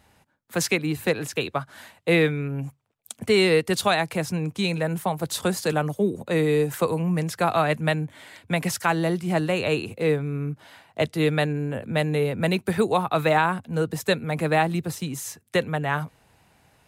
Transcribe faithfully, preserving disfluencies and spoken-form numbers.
forskellige fællesskaber. Øhm, det, det tror jeg kan sådan give en eller anden form for trøst eller en ro øh, for unge mennesker, og at man, man kan skrælle alle de her lag af. Øh, at øh, man, man, øh, man ikke behøver at være noget bestemt. Man kan være lige præcis den, man er.